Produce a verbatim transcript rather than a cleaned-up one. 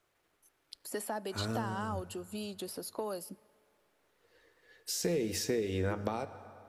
Você sabe editar Ah, áudio, vídeo, essas coisas? sei, sei. Na base.